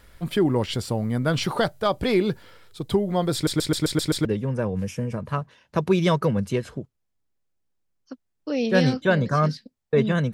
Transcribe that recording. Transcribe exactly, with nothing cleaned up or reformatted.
om fjolårssäsongen. Den tjugosjätte april så tog man beslut 用在我们身上，它它不一定要跟我们接触。它不一定要跟我们接触。对，就像你刚刚对，就像你